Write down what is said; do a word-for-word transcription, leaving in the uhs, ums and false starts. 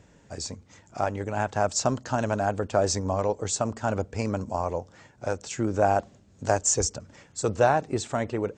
Uh, and you're going to have to have some kind of an advertising model or some kind of a payment model uh, through that, that system. So that is frankly what